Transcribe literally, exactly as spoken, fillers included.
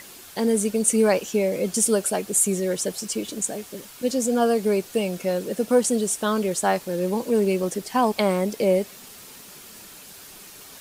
And as you can see right here, it just looks like the Caesar substitution cipher, which is another great thing, because if a person just found your cipher, they won't really be able to tell, and it